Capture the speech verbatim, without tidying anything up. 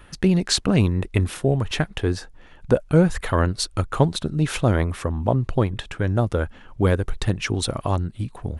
It's been explained in former chapters that Earth currents are constantly flowing from one point to another where the potentials are unequal.